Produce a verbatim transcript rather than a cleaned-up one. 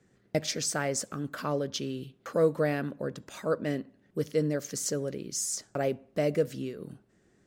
exercise oncology program or department within their facilities. But I beg of you,